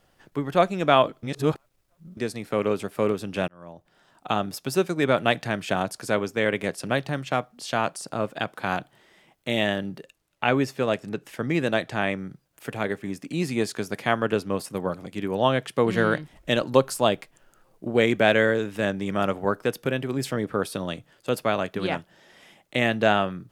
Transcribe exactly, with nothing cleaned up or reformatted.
But we're talking about Disney photos or photos in general, um, specifically about nighttime shots, because I was there to get some nighttime shop shots of Epcot. And I always feel like, the, for me, the nighttime photography is the easiest because the camera does most of the work. Like, you do a long exposure, mm. and it looks like way better than the amount of work that's put into it, at least for me personally. So that's why I like doing yeah. them. And um,